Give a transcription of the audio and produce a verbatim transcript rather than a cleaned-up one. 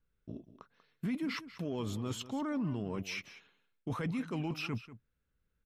Видишь, поздно, скоро ночь. Уходи-ка лучше